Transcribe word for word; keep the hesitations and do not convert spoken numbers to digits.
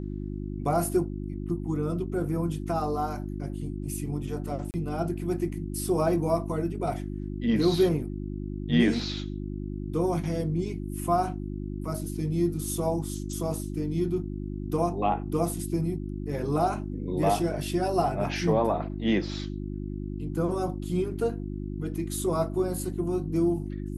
Basta eu ir procurando para ver onde está lá, aqui em cima, onde já está afinado, que vai ter que soar igual a corda de baixo. Isso. Eu venho. Isso. Mi, dó, ré, mi, fá, fá sustenido, sol, sol sustenido, dó, lá. Dó sustenido, é, lá, lá. E achei, achei a lá. Achou a lá. Isso. Então a quinta vai ter que soar com essa que eu vou, deu